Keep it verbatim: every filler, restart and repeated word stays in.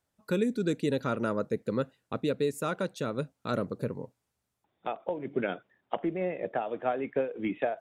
කළ යුතුද කියන කාරණාවත් එක්කම අපි අපේ සාකච්ඡාව ආරම්භ කරමු. ඔව් නිපුණා. අපි මේ తాවකාලික වීසා